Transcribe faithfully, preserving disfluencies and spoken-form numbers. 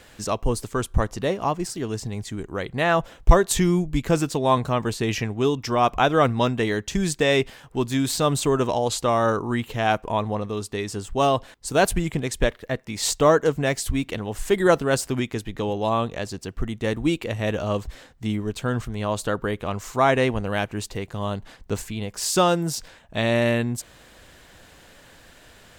I'll post the first part today. Obviously, you're listening to it right now. Part two, because it's a long conversation, will drop either on Monday or Tuesday. We'll do some sort of all-star recap on one of those days as well. So that's what you can expect at the start of next week, and we'll figure out the rest of the week as we go along, as it's a pretty dead week ahead of the return from the all-star break on Friday when the Raptors take on the Phoenix Suns. And